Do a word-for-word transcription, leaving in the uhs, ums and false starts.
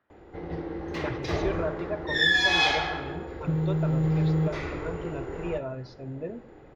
La ficció ràpida comença liberosament amb tota l'orquestra tocant una tríada descendent